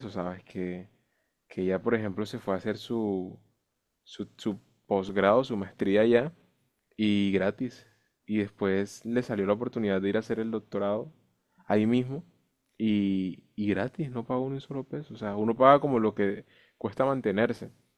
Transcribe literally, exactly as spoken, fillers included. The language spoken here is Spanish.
¿sabes? Que, que ella, por ejemplo, se fue a hacer su, su, su posgrado, su maestría allá, y gratis. Y después le salió la oportunidad de ir a hacer el doctorado ahí mismo, y, y gratis, no pagó ni un solo peso. O sea, uno paga como lo que cuesta mantenerse.